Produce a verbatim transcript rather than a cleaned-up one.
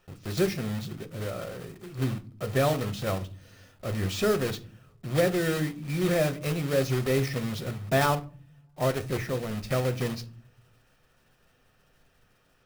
physicians uh, who avail themselves of your service, whether you have any reservations about artificial intelligence